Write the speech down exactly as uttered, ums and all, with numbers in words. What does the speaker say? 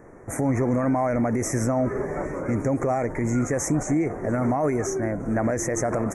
Foi um jogo normal, era uma decisão, então claro que a gente ia sentir, é normal isso, né? Ainda mais o C S A estava